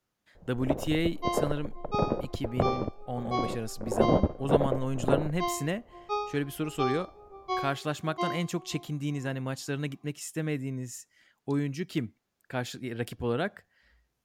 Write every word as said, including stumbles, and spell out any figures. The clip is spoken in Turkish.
W T A sanırım iki bin on on beş arası bir zaman. O zamanın oyuncularının hepsine şöyle bir soru soruyor. Karşılaşmaktan en çok çekindiğiniz, hani maçlarına gitmek istemediğiniz oyuncu kim? Karşı rakip olarak.